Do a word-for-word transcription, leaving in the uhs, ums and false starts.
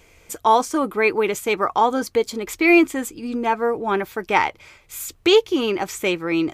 It's also a great way to savor all those bitchin' experiences you never want to forget. Speaking of savoring